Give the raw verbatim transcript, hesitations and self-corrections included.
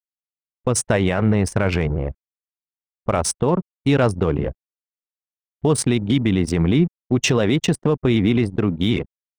Постоянные сражения. Простор и раздолье. После гибели Земли у человечества появились другие,